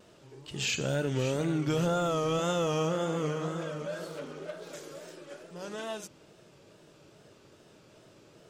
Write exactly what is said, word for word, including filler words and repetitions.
که شرمنده من از